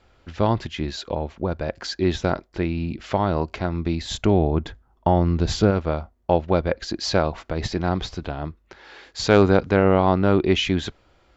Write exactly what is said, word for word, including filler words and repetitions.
advantages of WebEx is that the file can be stored on the server of WebEx itself based in Amsterdam, so that there are no issues